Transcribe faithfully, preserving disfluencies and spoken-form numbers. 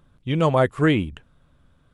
You know my creed.